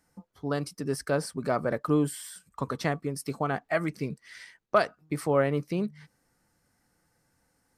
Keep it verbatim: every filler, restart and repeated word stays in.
plenty to discuss. We got Veracruz, Conca Champions, Tijuana, everything. But before anything,